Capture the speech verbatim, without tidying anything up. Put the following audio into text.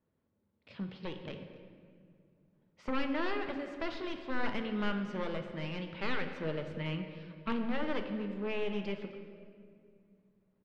Completely. So I know, especially for any mums who are listening, any parents who are listening, I know that it can be really difficult.